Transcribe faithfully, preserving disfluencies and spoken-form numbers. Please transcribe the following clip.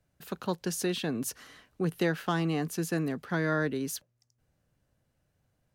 difficult decisions with their finances and their priorities.